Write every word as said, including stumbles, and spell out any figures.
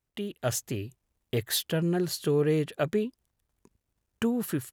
T अस्ति external storage अपि two फिफ्